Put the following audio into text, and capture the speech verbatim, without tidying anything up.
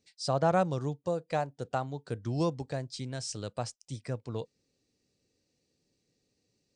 Saudara merupakan tetamu kedua bukan Cina selepas tiga puluh